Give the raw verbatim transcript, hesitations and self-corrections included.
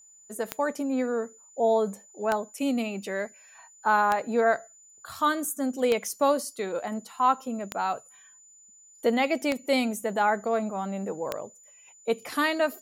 as a fourteen-year-old, well, teenager, uh, you're constantly exposed to and talking about the negative things that are going on in the world. It kind of